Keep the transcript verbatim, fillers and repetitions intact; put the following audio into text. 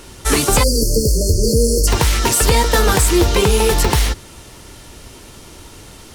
Притянет и светом ослепит.